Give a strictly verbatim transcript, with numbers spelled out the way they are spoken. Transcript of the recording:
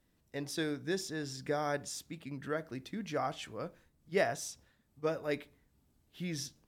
And so this is God speaking directly to Joshua, yes, but like he's